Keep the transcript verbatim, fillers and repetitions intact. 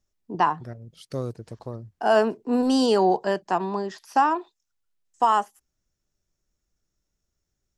Да. Да, что это такое? Э, мио – это мышца, фас